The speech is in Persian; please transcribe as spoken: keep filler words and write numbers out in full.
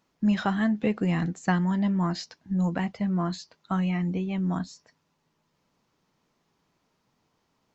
میخواهند بگویند زمان ماست، نوبت ماست، آیندهی ماست.